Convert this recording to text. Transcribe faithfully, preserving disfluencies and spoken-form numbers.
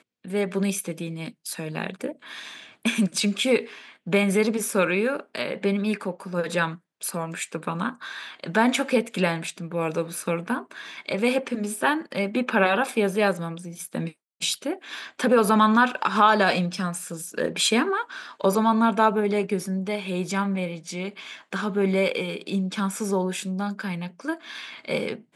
Ve bunu istediğini söylerdi. Çünkü benzeri bir soruyu, eee, benim ilkokul hocam sormuştu bana. Eee, ben çok etkilenmiştim bu arada bu sorudan, eee, ve hepimizden, eee, bir paragraf yazı yazmamızı istemişti. Tabii o zamanlar hâlâ imkânsız, eee, bir şey ama o zamanlar daha böyle gözünde heyecan verici, daha böyle, eee, imkânsız oluşundan kaynaklı, eee